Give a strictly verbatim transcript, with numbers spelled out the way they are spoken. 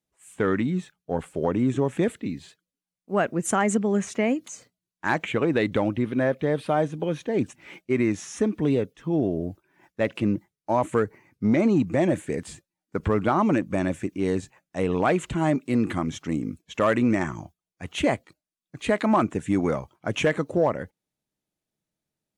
thirties or forties or fifties. What, with sizable estates? Actually, they don't even have to have sizable estates. It is simply a tool that can offer many benefits. The predominant benefit is a lifetime income stream starting now. A check, a check a month, if you will, a check a quarter.